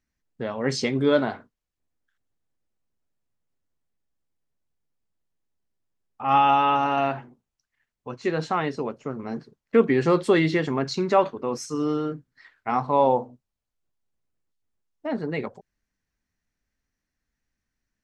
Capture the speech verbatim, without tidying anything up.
对啊，我是贤哥呢。啊，我记得上一次我做什么，就比如说做一些什么青椒土豆丝，然后但是那个不